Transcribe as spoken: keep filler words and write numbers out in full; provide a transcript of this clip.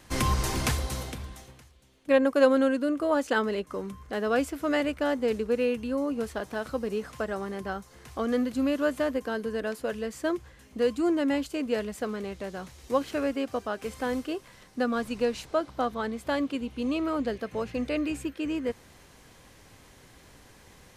ګرانو قدمونو اوریدونکو السلام علیکم. دا د وایس اف امریکا د ډیو ریډیو یو ساته خبري خبرونه ده او نن د جمعې ورځ ده د کال دوه زره څوارلسم د جون د میاشتې دیارلسمه نیټه ده. وخت شوی دی په پاکستان کې د مازیګر شپږ، په افغانستان کې د پینې مې او دلته په واشنگټن ډي سي کې دی د